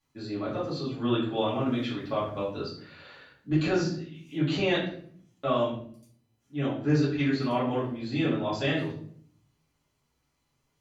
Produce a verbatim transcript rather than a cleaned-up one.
Museum. I thought this was really cool. I wanted to make sure we talk about this because you can't, um, you know, visit Peterson Automotive Museum in Los Angeles